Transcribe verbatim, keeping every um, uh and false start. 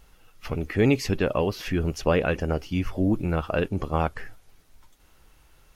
Von Königshütte aus führen zwei Alternativrouten nach Altenbrak.